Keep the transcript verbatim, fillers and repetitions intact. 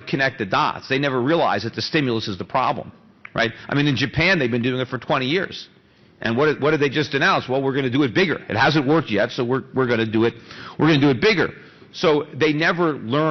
connect the dots. They never realize that the stimulus is the problem, right? I mean, in Japan, they've been doing it for twenty years. And what did, what did they just announce? Well, we're going to do it bigger. It hasn't worked yet, so we're, we're going to do it, we're going to do it bigger. So they never learn